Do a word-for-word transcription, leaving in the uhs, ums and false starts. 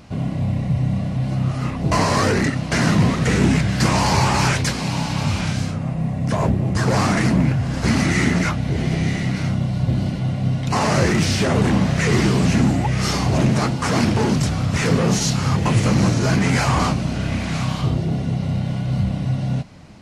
Of the millennia.